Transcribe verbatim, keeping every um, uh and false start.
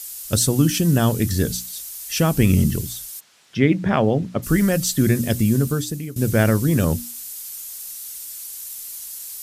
A solution now exists: Shopping Angels. Jade Powell, a pre-med student at the University of Nevada, Reno,